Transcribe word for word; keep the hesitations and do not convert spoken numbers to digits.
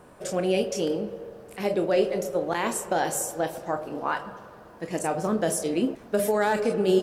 twenty eighteen, I had to wait until the last bus left the parking lot because I was on bus duty before I could meet